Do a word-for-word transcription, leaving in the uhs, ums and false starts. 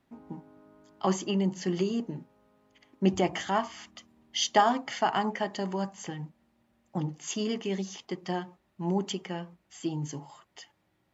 aus ihnen zu leben, mit der Kraft stark verankerter Wurzeln und zielgerichteter, mutiger Sehnsucht.